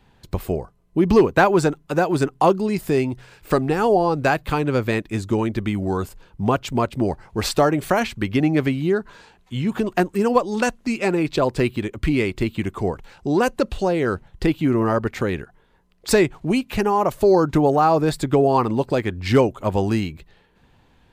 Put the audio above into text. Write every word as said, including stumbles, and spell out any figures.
before. We blew it. That was an that was an ugly thing. From now on, that kind of event is going to be worth much, much more. We're starting fresh, beginning of a year. You can, and you know what? Let the N H L take you to P A take you to court. Let the player take you to an arbitrator. Say, we cannot afford to allow this to go on and look like a joke of a league.